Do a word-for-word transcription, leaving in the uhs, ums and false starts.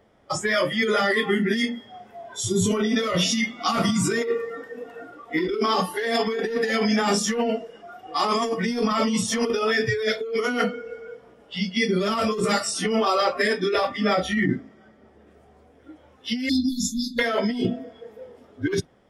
à servir la République sous son leadership avisé et de ma ferme détermination à remplir ma mission dans l'intérêt commun qui guidera nos actions à la tête de la primature, qui nous permis de